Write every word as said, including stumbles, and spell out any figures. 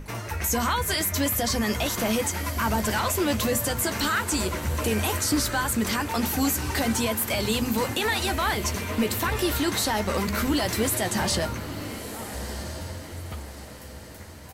Zu Hause ist Twister schon ein echter Hit, aber draußen wird Twister zur Party. Den Actionspaß mit Hand und Fuß könnt ihr jetzt erleben, wo immer ihr wollt. Mit funky Flugscheibe und cooler Twister-Tasche.